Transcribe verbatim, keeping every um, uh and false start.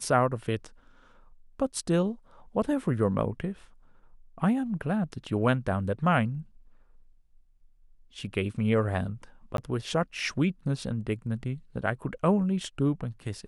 gets out of it. But still, whatever your motive, I am glad that you went down that mine." She gave me her hand, but with such sweetness and dignity that I could only stoop and kiss it.